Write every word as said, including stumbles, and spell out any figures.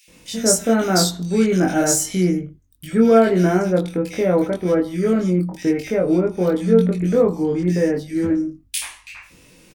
Kisha sana asubuhi na alasiri. Jua linaanza kutokea wakati wa jioni kupelekea uwepo wa joto kidogo mida ya jioni.